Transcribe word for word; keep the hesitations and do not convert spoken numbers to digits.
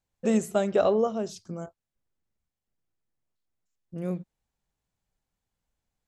Değil sanki Allah aşkına. Yok.